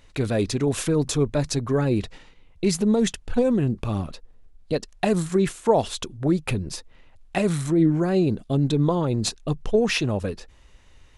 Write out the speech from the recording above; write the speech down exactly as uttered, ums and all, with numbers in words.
excavated or filled to a better grade, is the most permanent part. Yet every frost weakens, every rain undermines a portion of it.